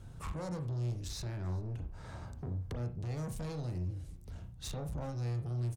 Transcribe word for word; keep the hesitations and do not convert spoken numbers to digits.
incredibly sound, but they are failing. So far, they have only